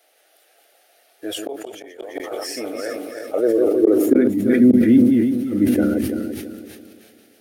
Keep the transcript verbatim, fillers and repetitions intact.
Nel suo apogeo, Massimi aveva una popolazione di meno di abitati.